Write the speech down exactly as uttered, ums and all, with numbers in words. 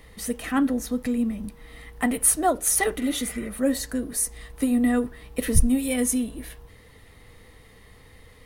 The candles were gleaming, and it smelt so deliciously of roast goose, for you know it was New Year's Eve.